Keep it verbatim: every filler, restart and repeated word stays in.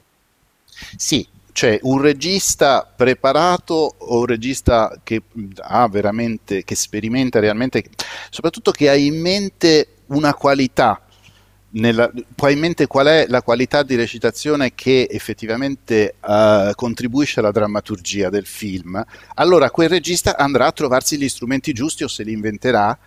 Sì, cioè un regista preparato o un regista che ha veramente, che sperimenta realmente, soprattutto che ha in mente una qualità, nella, poi in mente qual è la qualità di recitazione che effettivamente uh, contribuisce alla drammaturgia del film, allora quel regista andrà a trovarsi gli strumenti giusti o se li inventerà